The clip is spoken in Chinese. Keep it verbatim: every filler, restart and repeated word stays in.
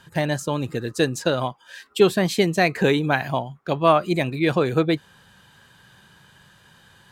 Panasonic 的政策哦，就算现在可以买哦，搞不好一两个月后也会被